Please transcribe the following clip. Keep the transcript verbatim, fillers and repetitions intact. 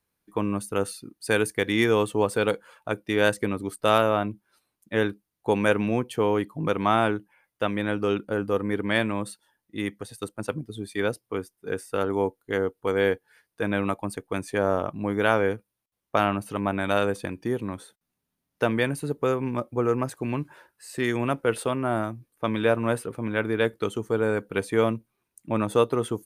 con nuestros seres queridos o hacer actividades que nos gustaban, el comer mucho y comer mal, también el dol el dormir menos y, pues, estos pensamientos suicidas, pues, es algo que puede tener una consecuencia muy grave para nuestra manera de sentirnos. También esto se puede ma volver más común si una persona familiar nuestra, familiar directo, sufre de depresión o nosotros suf